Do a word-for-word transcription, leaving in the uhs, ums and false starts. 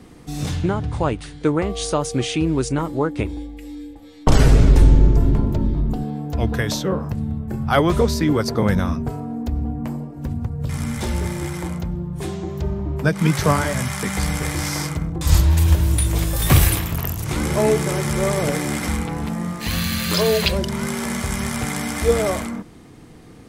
Not quite, the ranch sauce machine was not working. Okay, sir. I will go see what's going on. Let me try and fix this. Oh my god. Oh my god.